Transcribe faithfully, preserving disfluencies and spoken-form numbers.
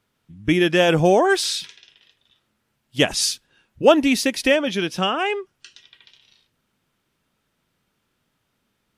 Beat a dead horse? Yes. one d six damage at a time?